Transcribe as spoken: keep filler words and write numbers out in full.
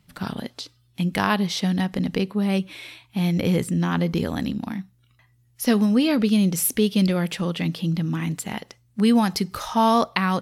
college. And God has shown up in a big way, and it is not a deal anymore. So when we are beginning to speak into our children kingdom mindset, we want to call out